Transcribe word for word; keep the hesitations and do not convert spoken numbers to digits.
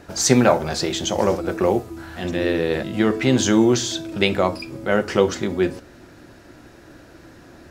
similar organizations all over the globe, and uh, European zoos link up very closely with